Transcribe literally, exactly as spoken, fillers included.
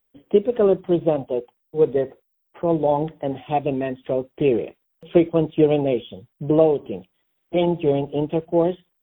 is typically presented with a prolonged and heavy menstrual period, frequent urination, bloating, pain during intercourse,